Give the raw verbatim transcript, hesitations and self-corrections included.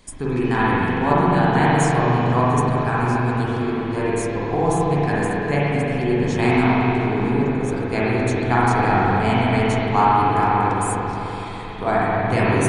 Stotinari godina najmasovniji protest organizovan je hiljadu devetsto osme. kada se petnaest hiljada žena okupilo u Njujorku zahtevajući kraće radno vreme, veće plate i prava glasa. To je delo iz